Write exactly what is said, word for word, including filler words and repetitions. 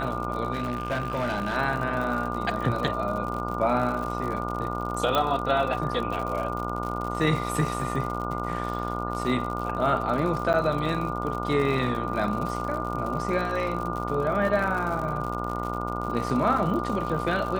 Coordina un plan como la nana, dinamita a tu papá, sí, sí. Solo mostrar las tiendas, weón. Sí, sí, sí, sí. Sí, no, a mí me gustaba también porque la música, la música del programa era... le sumaba mucho porque al final,